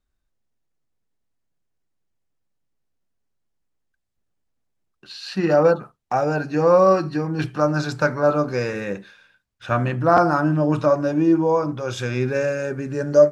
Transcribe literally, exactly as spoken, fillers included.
Sí, a ver, a ver, yo, yo mis planes está claro que, o sea, mi plan, a mí me gusta donde vivo, entonces seguiré viviendo